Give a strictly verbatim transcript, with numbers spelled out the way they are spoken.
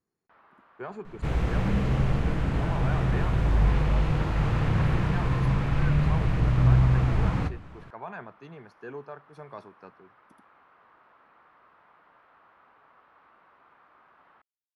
kui asutustel samal ajal teadmised saavutada ka väga neid tulemusid, kus ka vanemate inimeste elutarkus on kasutatud.